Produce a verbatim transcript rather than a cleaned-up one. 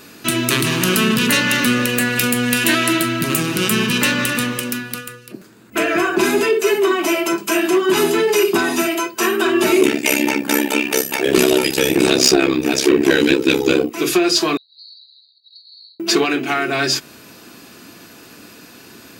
That's um, that's from Pyramid. The, the the first one, To One in Paradise.